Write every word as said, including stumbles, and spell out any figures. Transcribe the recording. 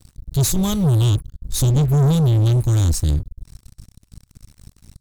কিছুমান মলত ছবি গৃহ নিৰ্মাণ কৰা আছে।